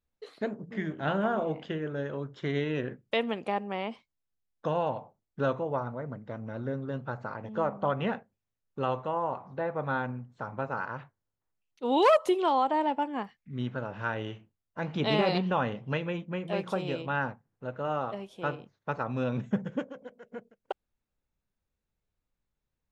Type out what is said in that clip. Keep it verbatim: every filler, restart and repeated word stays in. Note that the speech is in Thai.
นั่นคืออ่าโอเคเลยโอเคเป็นเหมือนกันไหมก็เราก็วางไว้เหมือนกันนะเรื่องเรื่องภาษาอืเนี่ยก็ตอนเนี้ยมเราก็ได้ประมาณสามภาษาอู้จริงเหรอได้อะไรบ้างอ่ะมีภาษาไทยอังกฤษเอนี่ได้นิดหน่อยอไม่ไม่ไม่โอเคไม่ค่อยเยอะมากแล้วก็โอเคภาภาษาเมือง